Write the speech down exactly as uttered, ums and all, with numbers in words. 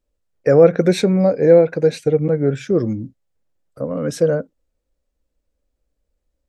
Ev arkadaşımla, ev arkadaşlarımla görüşüyorum. Ama mesela